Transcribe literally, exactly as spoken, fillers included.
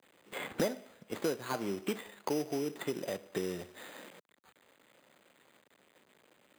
Men i stedet har vi jo dit gode hoved til at øh,